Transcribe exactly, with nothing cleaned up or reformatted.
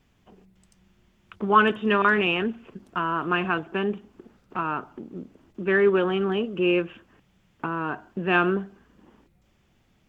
wanted to know our names. Uh, my husband uh, very willingly gave uh, them